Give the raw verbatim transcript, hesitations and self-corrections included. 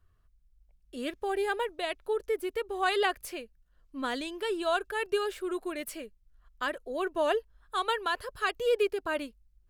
এরপরে আমার ব্যাট করতে যেতে ভয় লাগছে। মালিঙ্গা ইয়র্কার দেওয়া শুরু করেছে আর ওর বল আমার মাথা ফাটিয়ে দিতে পারে।